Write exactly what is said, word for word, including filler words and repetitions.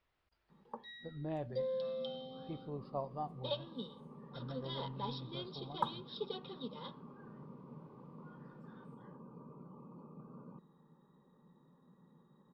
But maybe people who felt that way have never learned the universal language. 시작합니다.